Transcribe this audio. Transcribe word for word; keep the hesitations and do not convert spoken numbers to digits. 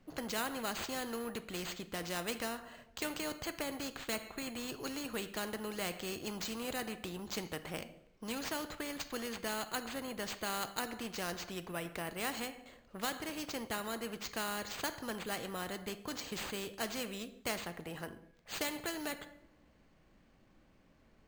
ਪੰਜਾਹ ਨਿਵਾਸੀਆਂ ਨੂੰ ਡਿਪਲੇਸ ਕੀਤਾ ਜਾਵੇਗਾ ਕਿਉਂਕਿ ਉੱਥੇ ਪੈਂਦੀ ਇੱਕ ਫੈਕਟਰੀ ਦੀ ਉੱਲੀ ਹੋਈ ਕੰਧ ਨੂੰ ਲੈ ਕੇ ਇੰਜੀਨੀਅਰਾਂ ਦੀ ਟੀਮ ਚਿੰਤਤ ਹੈ। ਨਿਊ ਸਾਊਥ ਵੇਲਸ ਪੁਲਿਸ ਦਾ ਅਗਜ਼ਨੀ ਦਸਤਾ ਅੱਗ ਦੀ ਜਾਂਚ ਦੀ ਅਗਵਾਈ ਕਰ ਰਿਹਾ ਹੈ। ਵੱਧ ਰਹੀ ਚਿੰਤਾਵਾਂ ਦੇ ਵਿਚਕਾਰ ਸੱਤ ਮੰਜ਼ਲਾ ਇਮਾਰਤ ਦੇ ਕੁਝ ਹਿੱਸੇ ਅਜੇ ਵੀ ਢਹਿ ਸਕਦੇ ਹਨ। Central mat